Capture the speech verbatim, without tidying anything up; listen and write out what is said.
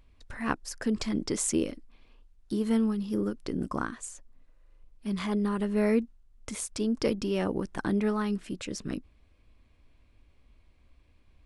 perhaps content to see it, even when he looked in the glass, and had not a very distinct idea what the underlying features might be.